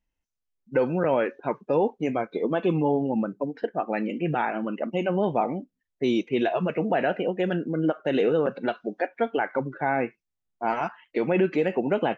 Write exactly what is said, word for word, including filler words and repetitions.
Đúng rồi, học tốt nhưng mà kiểu mấy cái môn mà mình không thích hoặc là những cái bài mà mình cảm thấy nó vớ vẩn thì thì lỡ mà trúng bài đó thì ok, mình mình lật tài liệu rồi, mình lật một cách rất là công khai đó. Kiểu mấy đứa kia nó cũng rất là